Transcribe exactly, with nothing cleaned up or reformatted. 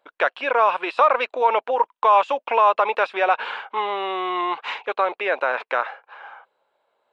kirahvi, sarvikuono, purkkaa, suklaata, mitäs vielä? Mm, jotain pientä ehkä.